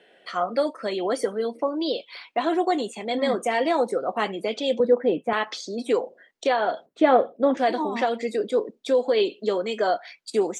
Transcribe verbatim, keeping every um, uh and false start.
糖都可以，我喜欢用蜂蜜。然后如果你前面没有加料酒的话，嗯、你在这一步就可以加啤酒，这样这样弄出来的红烧汁就、哦、就就会有那个酒